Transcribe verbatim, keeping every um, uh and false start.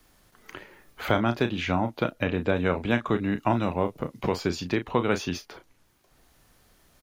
Femme intelligente, elle est d'ailleurs bien connue en Europe pour ses idées progressistes.